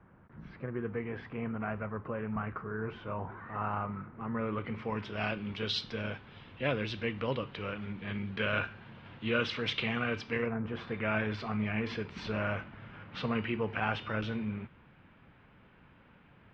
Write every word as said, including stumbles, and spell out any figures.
It's going to be the biggest game that I've ever played in my career, so um, I'm really looking forward to that. And just, uh, yeah, there's a big build-up to it. And, and uh, U S versus Canada, it's bigger than just the guys on the ice. It's uh, so many people, past, present, and